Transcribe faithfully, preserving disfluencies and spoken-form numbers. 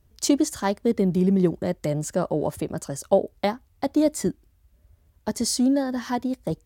Typisk træk ved den lille million af danskere over femogtres år er, at de har tid. Og tilsyneladende har de rigtig